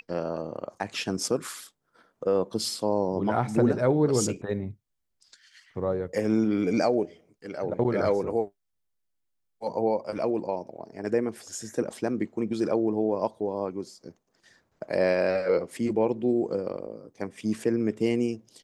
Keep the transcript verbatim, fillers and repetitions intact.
آه، اكشن صرف، آه، قصة والأحسن مقبولة الأول ولا بس. التاني في رأيك؟ ال- الاول الاول الأول الاول أحسن. هو هو هو الاول، اه طبعا. يعني دايما في سلسلة الافلام بيكون الجزء الاول هو اقوى جزء. آه في برضو آه كان في فيلم تاني